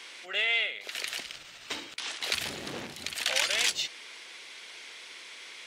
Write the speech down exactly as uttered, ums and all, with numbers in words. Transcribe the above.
पुढे ऑरेंज